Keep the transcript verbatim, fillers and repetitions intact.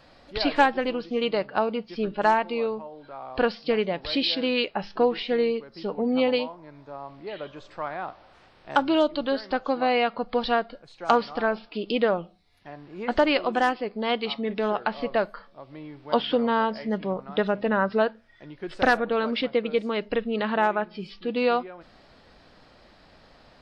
Přicházeli různí lidé k audicím v rádiu, prostě lidé přišli a zkoušeli, co uměli. A bylo to dost takové jako pořad Australský idol. A tady je obrázek mne, když mi bylo asi tak osmnáct nebo devatenáct let. Vpravo dole můžete vidět moje první nahrávací studio.